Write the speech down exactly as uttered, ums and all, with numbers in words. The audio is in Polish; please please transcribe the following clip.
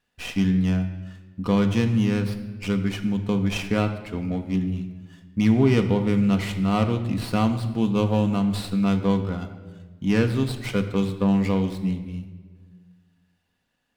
silnie. Godzien jest, żebyś mu to wyświadczył, mówili. Miłuje bowiem nasz naród i sam zbudował nam synagogę. Jezus przeto zdążał z nimi.